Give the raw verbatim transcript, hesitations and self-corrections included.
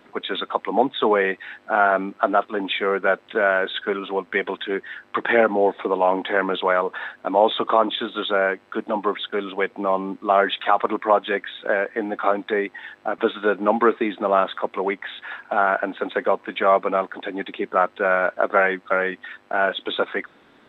which is a couple of months away, um, and that will ensure that uh, schools will be able to prepare more for the long term as well. I'm also conscious there's a good number of schools waiting on large capital projects uh, in the county. I visited a number of these in the last couple of weeks, uh, and since I got the job, and I'll continue to keep that uh, a very, very uh, specific